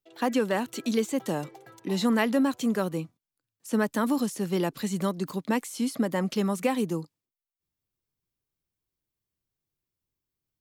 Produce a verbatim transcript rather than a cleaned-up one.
Radio Verte, il est sept heures. Le journal de Martine Gordet. Ce matin, vous recevez la présidente du groupe Maxus, Madame Clémence Garrido.